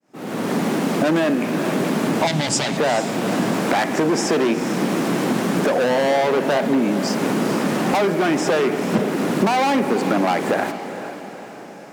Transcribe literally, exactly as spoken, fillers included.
And then, almost like that, back to the city, to all that that means. I was going to say, my life has been like that.